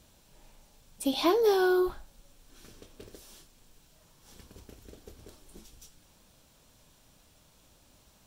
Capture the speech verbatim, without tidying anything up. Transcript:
Say hello.